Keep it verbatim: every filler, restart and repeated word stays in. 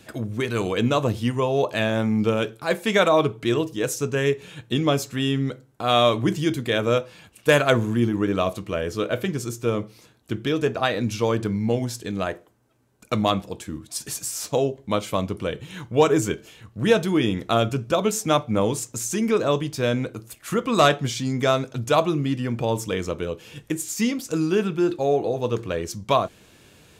Widow, another hero, and uh, I figured out a build yesterday in my stream uh, with you together that I really, really love to play. So I think this is the, the build that I enjoy the most in like a month or two. It's, it's so much fun to play. What is it? We are doing uh, the double snub nose, single L B ten, triple light machine gun, double medium pulse laser build. It seems a little bit all over the place, but